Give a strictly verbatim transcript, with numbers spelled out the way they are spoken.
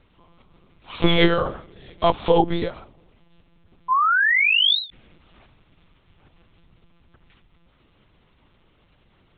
fear, a phobia.